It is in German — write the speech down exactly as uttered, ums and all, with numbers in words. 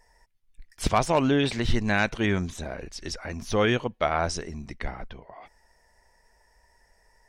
Das wasserlösliche Natriumsalz ist ein Säure-Base-Indikator.